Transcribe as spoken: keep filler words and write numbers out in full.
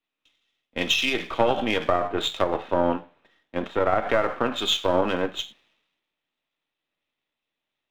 And she had called me about this telephone and said, I've got a Princess phone, and it's